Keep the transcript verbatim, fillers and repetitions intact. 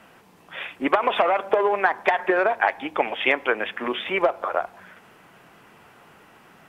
Y vamos a dar toda una cátedra, aquí como siempre en exclusiva para